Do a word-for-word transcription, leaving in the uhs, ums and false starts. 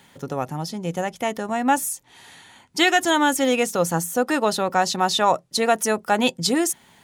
アウトドア楽しんでいただきたいと思います。じゅうがつのマンスリーゲストを早速ご紹介しましょう。じゅうがつよっかにじゅう